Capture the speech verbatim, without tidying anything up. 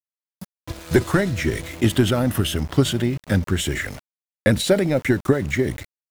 The Kreg jig is designed for simplicity and precision. And setting up your Kreg jig